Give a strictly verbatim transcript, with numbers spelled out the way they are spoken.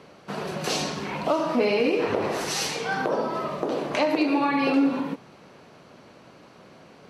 Okay. Every morning